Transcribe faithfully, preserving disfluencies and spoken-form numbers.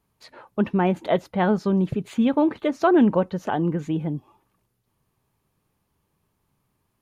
und meist als Personifizierung des Sonnengottes angesehen.